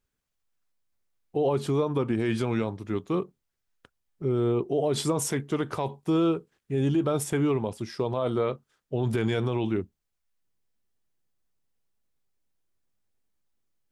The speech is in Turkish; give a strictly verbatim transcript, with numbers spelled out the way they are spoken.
O açıdan da bir heyecan uyandırıyordu. Ee, O açıdan sektöre kattığı yeniliği ben seviyorum aslında. Şu an hala onu deneyenler oluyor.